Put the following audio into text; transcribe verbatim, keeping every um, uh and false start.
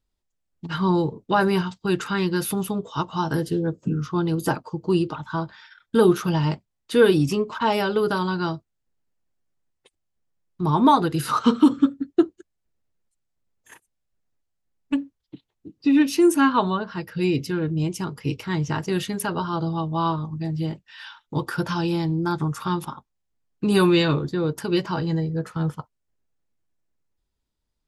然后外面还会穿一个松松垮垮的，就是比如说牛仔裤，故意把它露出来，就是已经快要露到那个毛毛的地方，就是身材好吗？还可以，就是勉强可以看一下。就是身材不好的话，哇，我感觉我可讨厌那种穿法。你有没有就特别讨厌的一个穿法？